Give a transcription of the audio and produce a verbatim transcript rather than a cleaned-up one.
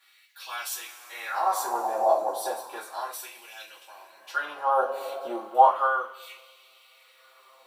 classic, and honestly it would have made a lot more sense because honestly he would have had no problem training her. He would want her